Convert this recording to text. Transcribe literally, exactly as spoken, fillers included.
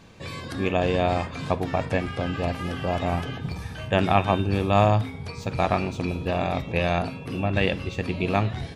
wilayah Kabupaten Banjarnegara. Dan alhamdulillah sekarang semenjak ya gimana ya bisa dibilang